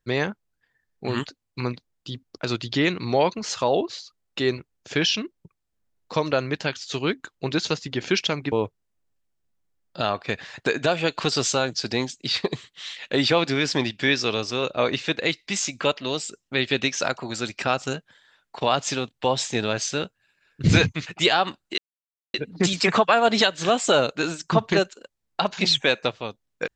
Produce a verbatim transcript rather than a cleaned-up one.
Meer. Mhm. Und man, die, also die gehen morgens raus, gehen fischen, kommen dann mittags zurück und das, was die gefischt haben, gibt. Oh. Ah, okay. Da, darf ich mal kurz was sagen zu Dings? Ich, ich hoffe, du wirst mir nicht böse oder so, aber ich finde echt ein bisschen gottlos, wenn ich mir Dings angucke, so die Karte, Kroatien und Bosnien, weißt du? So, die haben, die, die kommen einfach nicht ans Wasser. Das ist komplett abgesperrt davon.